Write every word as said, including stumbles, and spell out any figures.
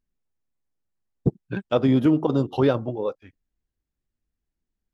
나도 요즘 거는 거의 안 본 것 같아.